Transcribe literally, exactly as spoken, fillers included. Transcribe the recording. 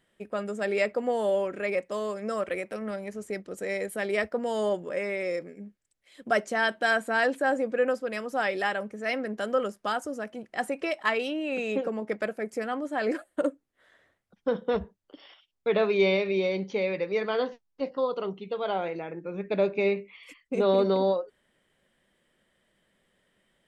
Y cuando salía como reggaetón, no, reggaetón no en esos tiempos, eh, salía como em, bachata, salsa, siempre nos poníamos a bailar, aunque sea inventando los pasos aquí. Así que ahí como que perfeccionamos algo. Pero bien, bien, chévere. Mi hermana sí es como tronquito para bailar, entonces creo que no, no,